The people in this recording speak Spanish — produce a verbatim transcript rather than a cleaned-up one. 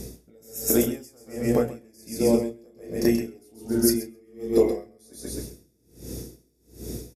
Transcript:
las estrellas habían palidecido lentamente y la luz del cielo había tornado.